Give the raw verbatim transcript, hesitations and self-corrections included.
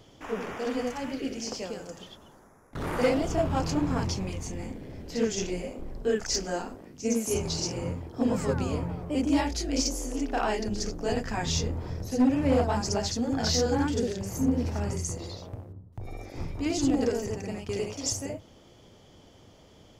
kurdukları hedefler bir ilişki alanıdır. Devlet ve patron hakimiyetine, türcülüğe, ırkçılığa, cinsiyetçiliğe, homofobiye ve diğer tüm eşitsizlik ve ayrımcılıklara karşı sömürü ve yabancılaşmanın aşağıdan çözülmesinin bir ifadesidir. Bir cümlede özetlemek gerekirse,